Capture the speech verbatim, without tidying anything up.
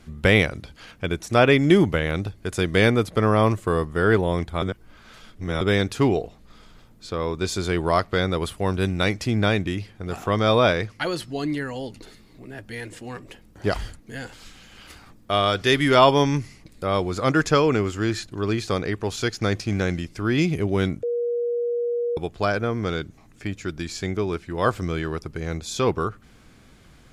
band. And it's not a new band. It's a band that's been around for a very long time. The band Tool. So this is a rock band that was formed in nineteen ninety, and they're wow. from L A. I was one year old when that band formed. Yeah. Yeah. Uh, debut album uh, was Undertow, and it was re- released on April sixth, nineteen ninety-three. It went double platinum, and it featured the single, if you are familiar with the band, Sober.